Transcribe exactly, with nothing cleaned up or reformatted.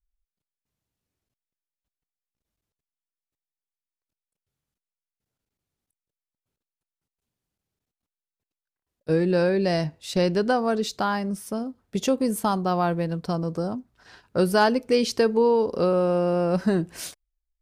Öyle öyle. Şeyde de var işte aynısı. Birçok insanda var benim tanıdığım. Özellikle işte bu